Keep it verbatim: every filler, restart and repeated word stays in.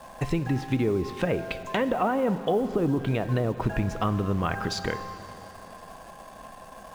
I think this video is fake, and I am also looking at nail clippings under the microscope.